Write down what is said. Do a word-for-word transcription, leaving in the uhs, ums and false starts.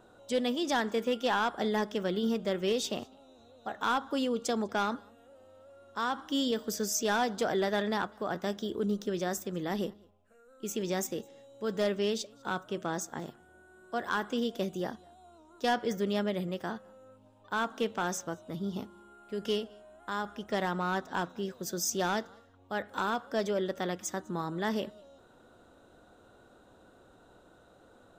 जो नहीं जानते थे कि आप अल्लाह के वली हैं, दरवेश हैं, और आपको ये ऊंचा मुकाम, आपकी ये खुसूसियात जो अल्लाह ताला ने आपको अता की, उन्हीं की वजह से मिला है। इसी वजह से वो दरवेश आपके पास आया और आते ही कह दिया कि आप इस दुनिया में रहने का आपके पास वक्त नहीं है, क्योंकि आपकी करामात, आपकी खुसूसियात और आपका जो अल्लाह ताला के साथ मामला है